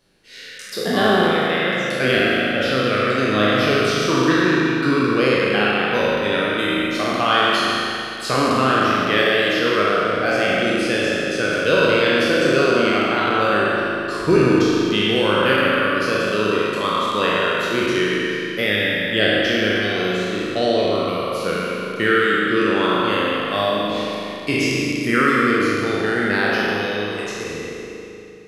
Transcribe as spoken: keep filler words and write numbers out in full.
Oh, one of your favorites? Again, a show that I really like, a show that's just a really good way to have you hooked, you know, you sometimes sometimes you get a showrunner who has a good sense of sensibility, and the sensibility of Apple Leonard couldn't be more different from the sensibility that's on display here at Sweet Tooth, and yeah, Jim Nicol is is all over both, so very good on him. Um, it's very whimsical, very magical. It's